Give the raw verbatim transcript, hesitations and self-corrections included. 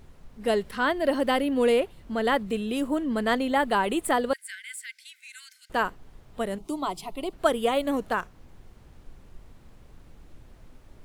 गलथान रहदारीमुळे मला दिल्लीहून मनालीला गाडी चालवत जाण्यासाठी विरोध होता, परंतु माझ्याकडे पर्याय नव्हता.